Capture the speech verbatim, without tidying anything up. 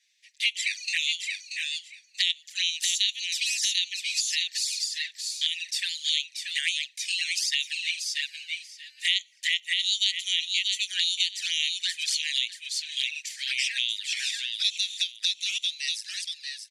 Did you know, did you know that from seventeen seventy-six until nineteen seventy-seven, that, that all that time, it took all that time to assimilate to a intro show? The, the, the problem is,